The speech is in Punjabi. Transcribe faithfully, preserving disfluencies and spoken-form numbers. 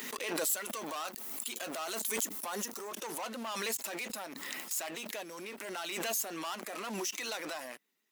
ਇਹ ਦੱਸਣ ਤੋਂ ਬਾਅਦ ਕਿ ਅਦਾਲਤ ਵਿੱਚ ਪੰਜ ਕਰੋੜ ਤੋਂ ਵੱਧ ਮਾਮਲੇ ਸਥਗਿਤ ਹਨ। ਸਾਡੀ ਕਾਨੂੰਨੀ ਪ੍ਰਣਾਲੀ ਦਾ ਸਨਮਾਨ ਕਰਨਾ ਮੁਸ਼ਕਿਲ ਲੱਗਦਾ ਹੈ।